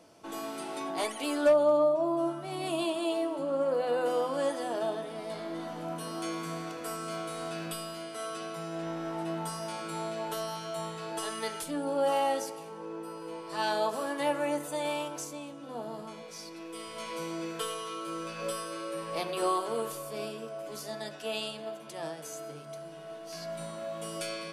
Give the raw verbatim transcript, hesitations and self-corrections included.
and below me world without end. I meant to ask you how, when everything seemed lost and your fate was in a game of dice they tossed,